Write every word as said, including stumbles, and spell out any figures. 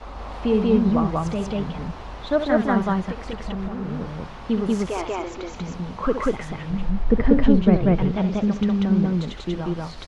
Fear you are mistaken. Snowflowne's eyes are fixed upon you. He will scarce dismiss me. Quick, quick, Sam. The coach is ready, and there is no moment to be lost.